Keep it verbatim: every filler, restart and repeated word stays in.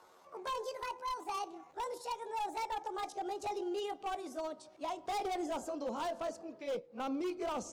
O bandido vai pro Eusébio. Quando chega no Eusébio, automaticamente ele migra pro Horizonte. E a interiorização do raio faz com que, na migração